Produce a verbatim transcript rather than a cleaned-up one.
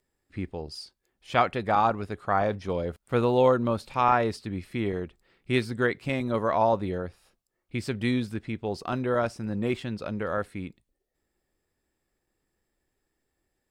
Peoples, shout to God with a cry of joy, for the Lord Most High is to be feared. He is the great King over all the earth. He subdues the peoples under us and the nations under our feet.